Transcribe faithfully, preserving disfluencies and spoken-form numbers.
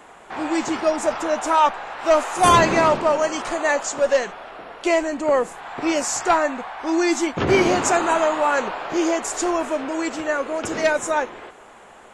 Luigi goes up to the top. The flying elbow, and he connects with it. Ganondorf, he is stunned. Luigi, he hits another one. He hits two of them. Luigi now going to the outside.